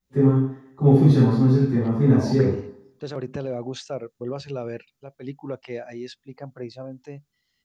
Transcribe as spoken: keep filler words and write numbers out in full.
tema, cómo funciona más o menos el tema Ah, ok. financiero. Entonces ahorita le va a gustar. Vuélvasela a ver la película que ahí explican precisamente